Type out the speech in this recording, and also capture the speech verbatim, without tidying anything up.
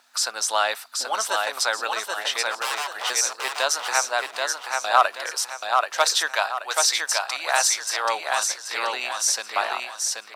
in his life. One of the things I really appreciate is it doesn't have that it doesn't have biotic days. Biotic. Trust your gut with Trust your gut. D S zero one daily symbiote.